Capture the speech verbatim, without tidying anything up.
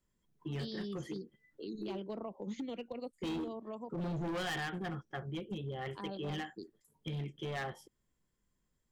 Y, y otras cositas. Sí, y algo rojo, no recuerdo qué sí, rojo. Como un jugo de arándanos también, y ya el tequila es el que hace